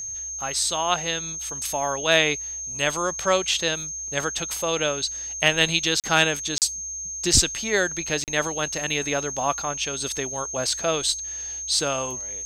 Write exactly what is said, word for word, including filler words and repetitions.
I saw him from far away, never approached him, never took photos, and then he just kind of just disappeared because he never went to any of the other BotCon shows if they weren't West Coast. So right.